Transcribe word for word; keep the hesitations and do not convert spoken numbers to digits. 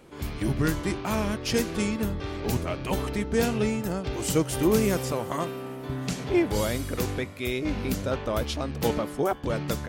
Jubelt die Argentina oder doch die Berliner? Was sagst du jetzt so, ha? Ich war in Gruppe G hinter Deutschland, aber vor Portugal.